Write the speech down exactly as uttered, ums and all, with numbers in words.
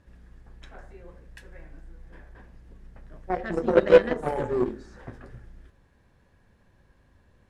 Trustee Levanis is there. Trustee Levanis.